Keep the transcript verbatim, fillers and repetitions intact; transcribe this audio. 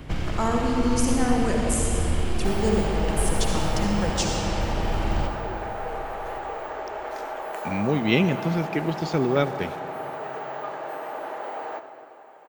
Are we losing our wits through living at such high temperature? Muy bien, entonces qué gusto saludarte.